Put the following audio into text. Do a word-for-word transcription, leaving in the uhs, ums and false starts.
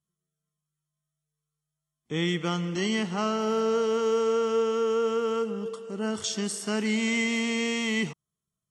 ای بنده حق رخش سری